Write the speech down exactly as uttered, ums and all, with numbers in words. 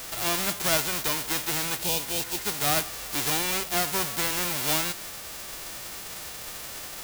omnipresent. Don't give to him the twelve books of God. He's only ever been in one